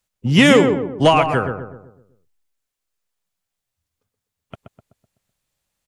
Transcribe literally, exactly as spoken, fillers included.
You, Locker.